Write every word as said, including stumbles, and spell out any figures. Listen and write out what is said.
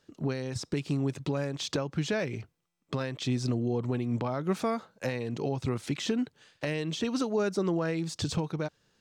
we're speaking with Blanche Delpouget. Blanche is an award-winning biographer and author of fiction, and she was at Words on the Waves to talk about